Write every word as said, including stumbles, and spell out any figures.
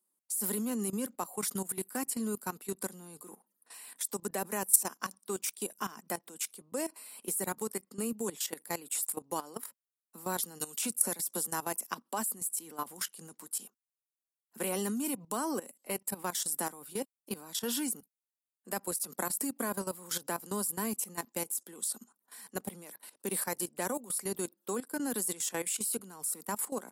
Современный мир похож на увлекательную компьютерную игру. Чтобы добраться от точки А до точки Б и заработать наибольшее количество баллов, важно научиться распознавать опасности и ловушки на пути. В реальном мире баллы – это ваше здоровье и ваша жизнь. Допустим, простые правила вы уже давно знаете на пять с плюсом. Например, переходить дорогу следует только на разрешающий сигнал светофора.